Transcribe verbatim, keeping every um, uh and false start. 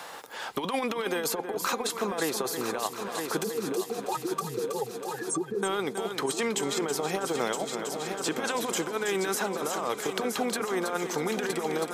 노동운동에 대해서 꼭 하고 싶은 말이 있었습니다. 그들은 꼭 도심 중심에서 해야 되나요? 집회 장소 주변에 있는 상가나 교통통제로 인한 국민들이 겪는